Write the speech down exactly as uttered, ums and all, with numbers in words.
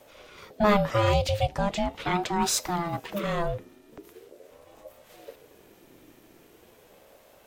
Mae'n rhaid i fi godi'r plant o'r ysgol yn y pnawn.